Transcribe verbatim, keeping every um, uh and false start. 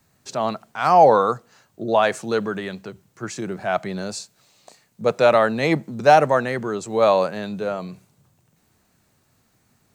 on our life, liberty, and the pursuit of happiness, but that our neighbor, that of our neighbor as well. And um,